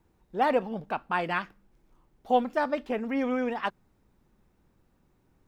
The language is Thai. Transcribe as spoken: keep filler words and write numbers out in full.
แล้วเดี๋ยวผมกลับไปนะผมจะไปเขียนรีวิวเนี่ย